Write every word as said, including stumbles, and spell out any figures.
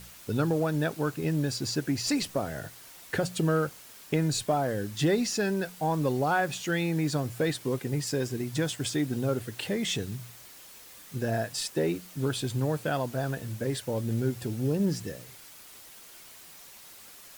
the number one network in Mississippi, C Spire, customer inspired. Jason on the live stream, he's on Facebook, and he says that he just received a notification that State versus North Alabama in baseball have been moved to Wednesday.